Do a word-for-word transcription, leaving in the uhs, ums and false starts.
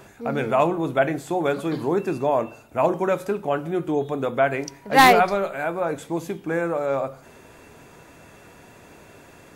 Mm-hmm. I mean, Rahul was batting so well, so if Rohit is gone, Rahul could have still continued to open the batting. And right. you have a have an explosive player. Uh,